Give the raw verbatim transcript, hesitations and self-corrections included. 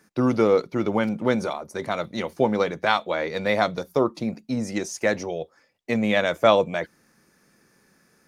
through the through the win, wins odds. They kind of, you know, formulate it that way, and they have the thirteenth easiest schedule in the N F L next.